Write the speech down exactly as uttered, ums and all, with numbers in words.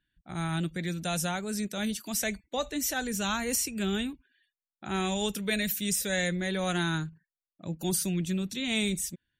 ah, no período das águas, então a gente consegue potencializar esse ganho. Ah, outro benefício é melhorar o consumo de nutrientes,